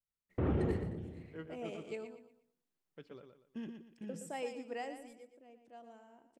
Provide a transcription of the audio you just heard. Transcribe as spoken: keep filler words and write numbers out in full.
Eu, eu, É, eu, eu, pode falar. Eu saí de Brasília para ir para lá,